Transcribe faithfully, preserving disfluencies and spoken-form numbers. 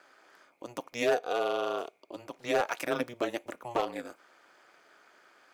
untuk dia uh, untuk dia akhirnya lebih banyak berkembang gitu.